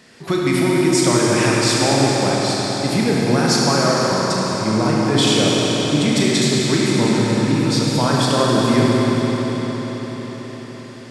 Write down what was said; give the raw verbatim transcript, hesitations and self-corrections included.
Quick, before we get started, I have a small request. If you've been blessed by our content, if you like this show, would you take just a brief moment and leave us a five-star review?